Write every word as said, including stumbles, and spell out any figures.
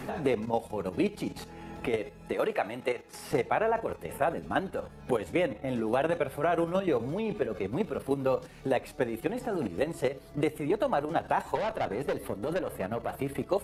de Mohorovičić, que teóricamente separa la corteza del manto. Pues bien, en lugar de perforar un hoyo muy pero que muy profundo, la expedición estadounidense decidió tomar un atajo a través del fondo del Océano Pacífico